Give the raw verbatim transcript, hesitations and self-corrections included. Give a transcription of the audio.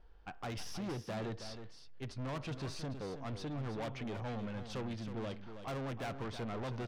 I, I see I it see that it it's, it's it's not just as simple. I'm sitting here watching at home, and it's so easy to be like, I don't like that person, I love this